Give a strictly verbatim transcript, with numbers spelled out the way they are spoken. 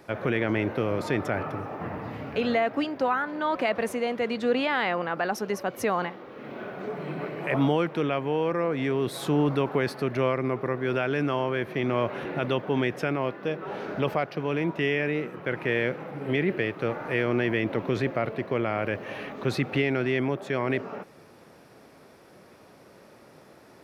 Collegamento senz'altro. Il quinto anno che è presidente di giuria è una bella soddisfazione. È molto lavoro, io sudo questo giorno proprio dalle nove fino a dopo mezzanotte, lo faccio volentieri perché, mi ripeto, è un evento così particolare, così pieno di emozioni.